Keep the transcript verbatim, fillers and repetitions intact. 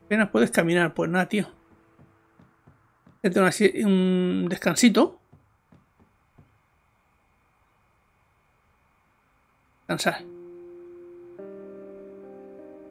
Apenas puedes caminar. Pues nada, tío. Tengo un descansito. Descansar.